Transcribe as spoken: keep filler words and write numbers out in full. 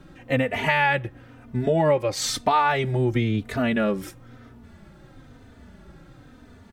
and it had more of a spy movie kind of